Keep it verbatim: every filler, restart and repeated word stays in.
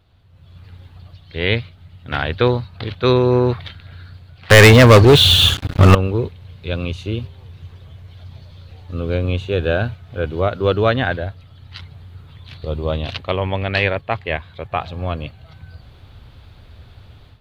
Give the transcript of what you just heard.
Oke, nah itu itu terinya bagus, menunggu yang ngisi, menunggu yang ngisi ada, ada dua, dua-duanya ada, dua-duanya. Kalau mengenai retak ya retak semua nih.